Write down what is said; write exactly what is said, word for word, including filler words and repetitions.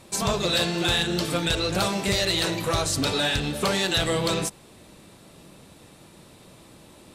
Smuggling men from Middletown, Katy and Cross Midland, for you never will